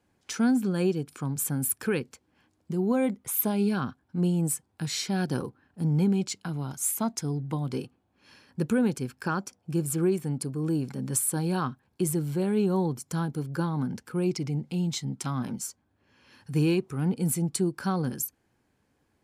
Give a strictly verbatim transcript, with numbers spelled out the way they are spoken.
Translated from Sanskrit, the word saya means a shadow, an image of a subtle body. The primitive cut gives reason to believe that the saya is a very old type of garment created in ancient times. The apron is in two colors.